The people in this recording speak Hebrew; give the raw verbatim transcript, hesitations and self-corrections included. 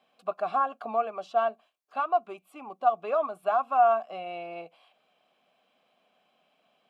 בקהל, כמו למשל, כמה ביצים מותר ביום, אז זהבה... אה,